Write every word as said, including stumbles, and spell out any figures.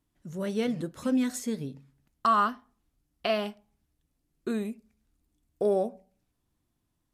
Voyelles de première série. A, E, U, O.